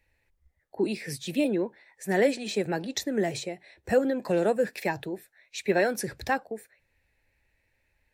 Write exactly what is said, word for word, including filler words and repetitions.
Ku ich zdziwieniu znaleźli się w magicznym lesie, pełnym kolorowych kwiatów, śpiewających ptaków